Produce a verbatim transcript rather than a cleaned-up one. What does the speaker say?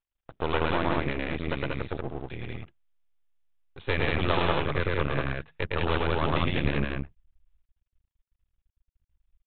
Tollevan mistä puhuttiin. Sen heillä ovat kertoneet, että Luevan ihminen